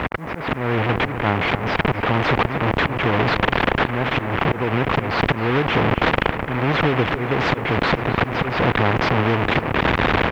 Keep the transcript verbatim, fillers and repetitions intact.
Princess Mary had two passions, and consequently two joys, nephew, little Nicholas, and religion, and these were the favorite subjects of the Princess Eckharts and Rimke.